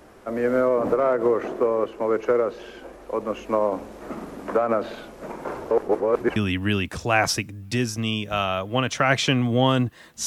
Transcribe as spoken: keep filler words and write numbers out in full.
Mi je veoma drago što smo večeras, odnosno danas, really, really classic Disney. Uh, one attraction, one